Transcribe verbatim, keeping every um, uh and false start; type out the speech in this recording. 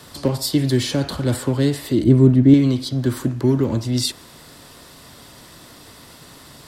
Sportif de Châtres-la-Forêt fait évoluer une équipe de football en division.